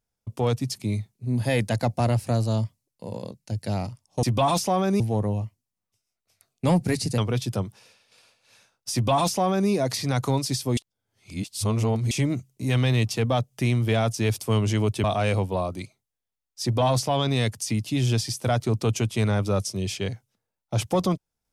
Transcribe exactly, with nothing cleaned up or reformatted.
poetický. Hej, taká parafráza, o, taká... Ho- si blahoslavený? Hovorová. No, prečítam. No, prečítam. Si blahoslavený, ak si na konci svojich čím je menej teba, tým viac je v tvojom živote a jeho vlády. Si blahoslavený, ak cítiš, že si stratil to, čo ti je najvzácnejšie. Až potom